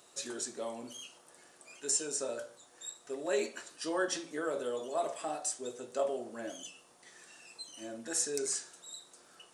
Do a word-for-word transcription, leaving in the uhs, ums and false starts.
years ago. And this is a, the late Georgian era. There are a lot of pots with a double rim. And this is